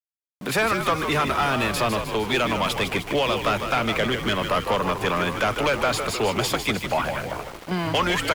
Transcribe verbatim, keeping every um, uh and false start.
Sehän nyt on ihan ääneen sanottu viranomaistenkin puolelta, että tämä mikä nyt meillä on tämä koronatilanne, niin tämä tulee tästä Suomessakin pahenemaan. Mm. On yhtä